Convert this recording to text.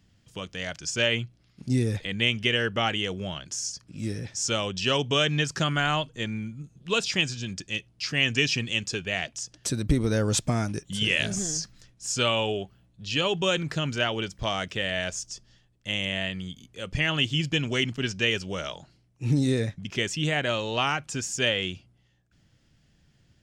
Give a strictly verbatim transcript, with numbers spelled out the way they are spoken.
the fuck they have to say. Yeah. And then get everybody at once. Yeah. So Joe Budden has come out, and let's transition to, transition into that. To the people that responded. Yes. Mm-hmm. So Joe Budden comes out with his podcast, and he, apparently he's been waiting for this day as well. Yeah. Because he had a lot to say